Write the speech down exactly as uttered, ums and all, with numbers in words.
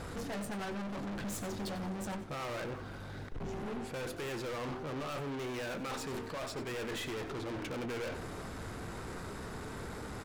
First time I've got my Christmas pyjamas on. Alright. First beers are on. I'm not having the uh, massive glass of beer this year because I'm trying to be a bit